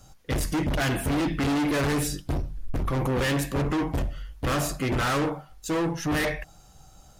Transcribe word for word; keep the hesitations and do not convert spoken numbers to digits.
Es gibt ein viel billigeres Konkurrenzprodukt, das genau so schmeckt.